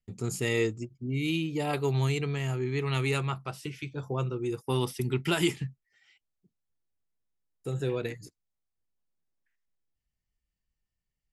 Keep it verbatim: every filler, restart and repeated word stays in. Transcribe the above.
Entonces decidí ya como irme a vivir una vida más pacífica jugando videojuegos single player. Entonces por eso.